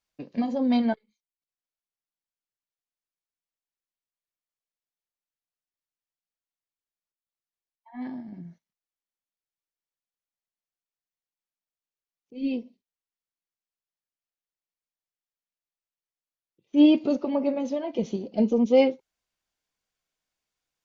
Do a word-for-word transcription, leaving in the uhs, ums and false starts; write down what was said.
Más o menos. Ah, sí, sí, pues como que me suena que sí. Entonces,